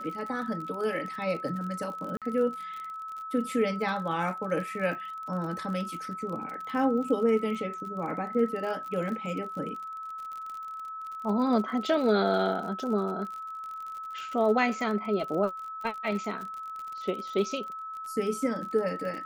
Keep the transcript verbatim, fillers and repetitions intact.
比他大很多的人，他也跟他们交朋友，他就就去人家玩，或者是嗯他们一起出去玩，他无所谓跟谁出去玩吧，他就觉得有人陪就可以。哦，他这么这么说外向，他也不外向，随随性随性，对对。